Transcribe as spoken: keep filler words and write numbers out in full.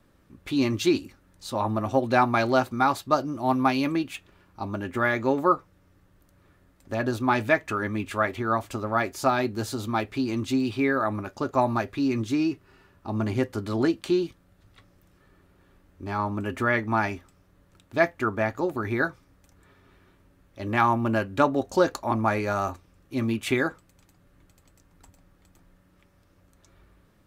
P N G. So I'm going to hold down my left mouse button on my image. I'm going to drag over. That is my vector image right here off to the right side. This is my P N G here. I'm going to click on my P N G. I'm going to hit the delete key. Now I'm going to drag my vector back over here. And now I'm going to double click on my uh, image here.